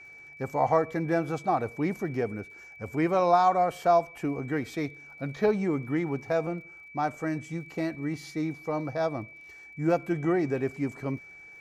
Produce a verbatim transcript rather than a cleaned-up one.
If our heart condemns us not, if we've forgiven us, if we've allowed ourselves to agree. See, until you agree with heaven, my friends, you can't receive from heaven. You have to agree that if you've come,